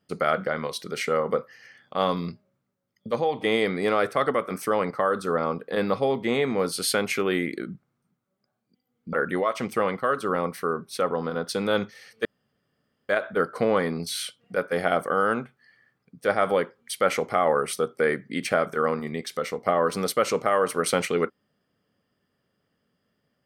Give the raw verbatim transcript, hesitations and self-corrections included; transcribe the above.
a bad guy most of the show. But um, the whole game, you know, I talk about them throwing cards around, and the whole game was essentially, you watch them throwing cards around for several minutes, and then they bet their coins that they have earned to have like special powers, that they each have their own unique special powers. And the special powers were essentially what